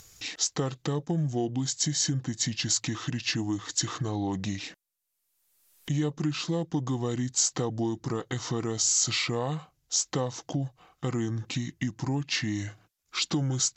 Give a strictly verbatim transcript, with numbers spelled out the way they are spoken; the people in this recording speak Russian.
стартапом в области синтетических речевых технологий. Я пришла поговорить с тобой про эф эр эс США, ставку, рынки и прочее, что мы с